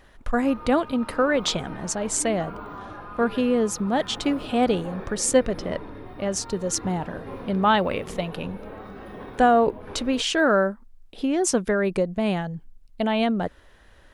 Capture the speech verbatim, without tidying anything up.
Pray don't encourage him, as I said, for he is much too heady and precipitate as to this matter, in my way of thinking. Though, to be sure, he is a very good man, and I am much